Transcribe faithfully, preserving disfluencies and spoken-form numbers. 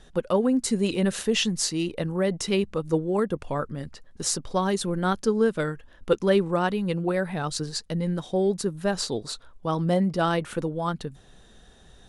but owing to the inefficiency and red tape of the War Department, the supplies were not delivered, but lay rotting in warehouses and in the holds of vessels, while men died for the want of